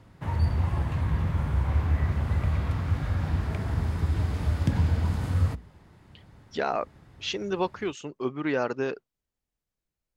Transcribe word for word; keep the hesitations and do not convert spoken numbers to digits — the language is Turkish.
Ya şimdi bakıyorsun öbür yerde